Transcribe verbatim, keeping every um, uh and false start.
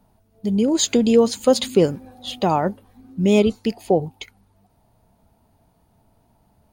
The new studio's first film starred Mary Pickford.